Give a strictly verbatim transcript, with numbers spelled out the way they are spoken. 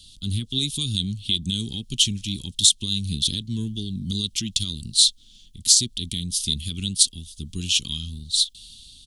Unhappily for him, he had no opportunity of displaying his admirable military talents, except against the inhabitants of the British Isles.